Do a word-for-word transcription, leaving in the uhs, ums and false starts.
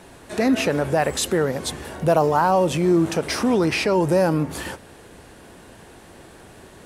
extension of that experience that allows you to truly show them